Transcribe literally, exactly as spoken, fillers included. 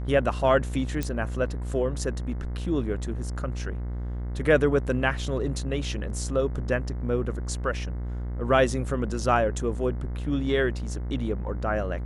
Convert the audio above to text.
He had the hard features and athletic form said to be peculiar to his country, together with the national intonation and slow pedantic mode of expression, arising from a desire to avoid peculiarities of idiom or dialect.